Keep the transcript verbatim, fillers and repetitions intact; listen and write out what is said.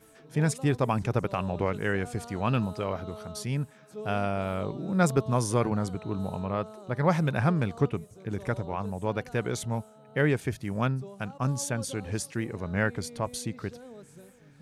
في ناس كتير طبعاً كتبت عن موضوع الاريا واحد وخمسين المنطقة واحد وخمسين آه وناس بتنظر وناس بتقول مؤامرات، لكن واحد من أهم الكتب اللي اتكتبوا عن الموضوع ده كتاب اسمه Area واحد وخمسين An Uncensored History of America's Top Secret